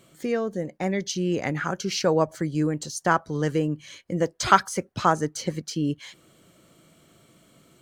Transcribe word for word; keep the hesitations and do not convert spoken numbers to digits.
field and energy and how to show up for you and to stop living in the toxic positivity